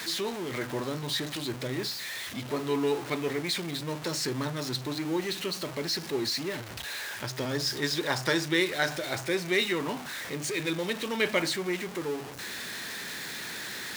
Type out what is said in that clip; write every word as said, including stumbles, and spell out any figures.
Eso, recordando ciertos detalles, y cuando lo cuando reviso mis notas semanas después digo, oye, esto hasta parece poesía, hasta es, es hasta es be, hasta, hasta es bello, ¿no? En, en el momento no me pareció bello, pero